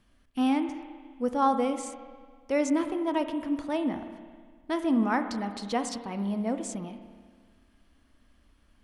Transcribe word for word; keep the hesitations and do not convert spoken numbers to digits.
And, with all this, there is nothing that I can complain of, nothing marked enough to justify me in noticing it.